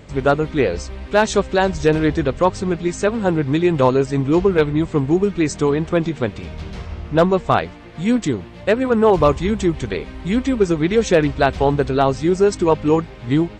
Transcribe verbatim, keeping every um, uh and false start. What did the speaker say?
with other players. Clash of Clans generated approximately seven hundred million dollars in global revenue from Google Play Store in twenty twenty. Number five. YouTube. Everyone know about YouTube today. YouTube is a video sharing platform that allows users to upload, view,